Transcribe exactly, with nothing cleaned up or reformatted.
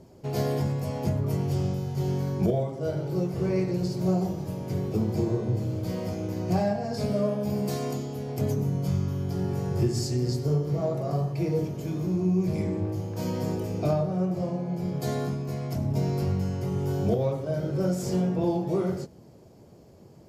More than the greatest love the world has known, this is the love I'll give to you alone. More than the simple words